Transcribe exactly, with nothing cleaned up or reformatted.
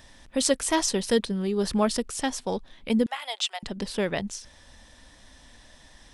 Her successor certainly was more successful in the management of the servants.